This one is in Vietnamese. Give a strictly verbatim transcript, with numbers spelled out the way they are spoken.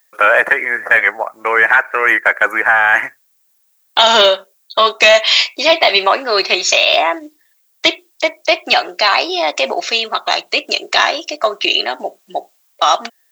Tớ lại thích xem cái bọn đôi Hattori cả Kazuha ấy. Ờ, ok. Như thế tại vì mỗi người thì sẽ tiếp tiếp tiếp nhận cái cái bộ phim hoặc là tiếp nhận cái cái câu chuyện đó một một ở